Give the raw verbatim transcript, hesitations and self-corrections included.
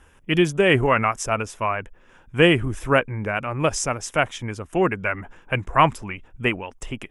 It is they who are not satisfied, they who threaten that unless satisfaction is afforded them, and promptly, they will take it.